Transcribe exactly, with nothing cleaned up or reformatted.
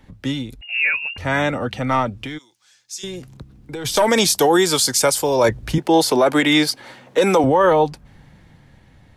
B, can or cannot do. See, there's so many stories of successful like people, celebrities in the world,